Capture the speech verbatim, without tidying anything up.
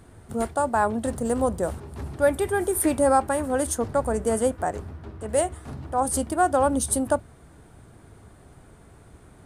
घत boundary थिले मध्य twenty twenty fit हेबापाई भली छोट कर दिया जाई पारे। तेबे टॉस जीतिबा दल निश्चिंत